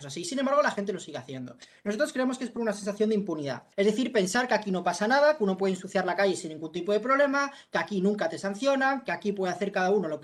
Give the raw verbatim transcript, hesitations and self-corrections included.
así. Sin embargo, la gente lo sigue haciendo. Nosotros creemos que es por una sensación de impunidad. Es decir, pensar que aquí no pasa nada, que uno puede ensuciar la calle sin ningún tipo de problema, que aquí nunca te sancionan, que aquí puede hacer cada uno lo que